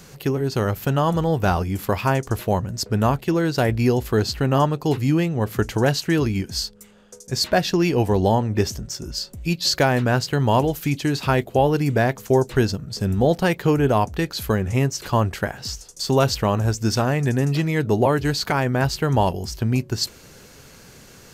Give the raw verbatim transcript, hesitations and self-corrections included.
Binoculars are a phenomenal value for high-performance binoculars ideal for astronomical viewing or for terrestrial use, especially over long distances. Each SkyMaster model features high-quality Back four prisms and multi-coated optics for enhanced contrast. Celestron has designed and engineered the larger SkyMaster models to meet the